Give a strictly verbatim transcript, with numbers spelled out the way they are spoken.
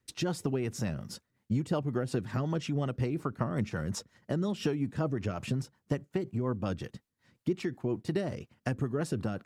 It's just the way it sounds. You tell Progressive how much you want to pay for car insurance, and they'll show you coverage options that fit your budget. Get your quote today at progressive dot